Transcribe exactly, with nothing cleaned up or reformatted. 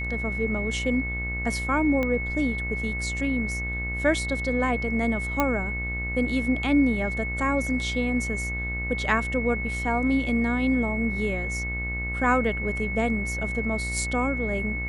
perspective of emotion as far more replete with the extremes, first of delight and then of horror, than even any of the thousand chances which afterward befell me in nine long years, crowded with events of the most startling